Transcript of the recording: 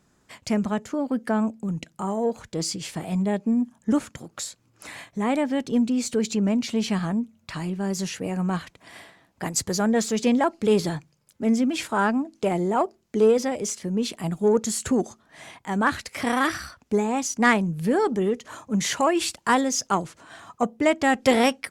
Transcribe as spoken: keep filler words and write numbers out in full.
Temperaturrückgang und auch des sich verändernden Luftdrucks. Leider wird ihm dies durch die menschliche Hand teilweise schwer gemacht, ganz besonders durch den Laubbläser. Wenn Sie mich fragen, der Laubbläser ist für mich ein rotes Tuch. Er macht Krach, bläst, nein, wirbelt und scheucht alles auf. Ob Blätter, Dreck